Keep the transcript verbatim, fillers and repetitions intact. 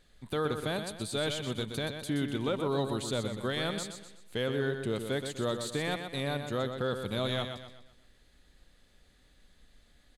Third offense, possession with intent to deliver over seven grams, failure to affix drug stamp, and drug paraphernalia.